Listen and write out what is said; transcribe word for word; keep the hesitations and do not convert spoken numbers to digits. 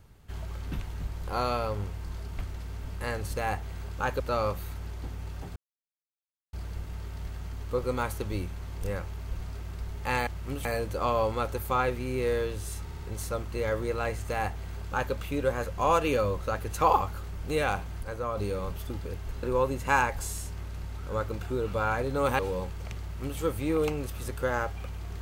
um, and that like of Brooklyn Master B, yeah. And, and um, after five years and something, I realized that my computer has audio, so I could talk. Yeah, has audio. I'm stupid. I do all these hacks on my computer, but I didn't know how. Well, I'm just reviewing this piece of crap.